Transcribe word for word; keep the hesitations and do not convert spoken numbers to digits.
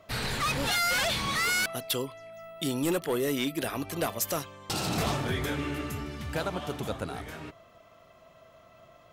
അച്ചോ, ഇങ്ങനെ പോയ ഈ ഗ്രാമത്തിന്റെ അവസ്ഥ. കടമറ്റത്തു കത്തനാർ.